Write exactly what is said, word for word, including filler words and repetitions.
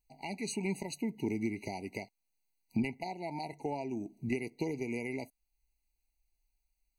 anche sulle infrastrutture di ricarica. Ne parla Marco Alù, direttore delle relazioni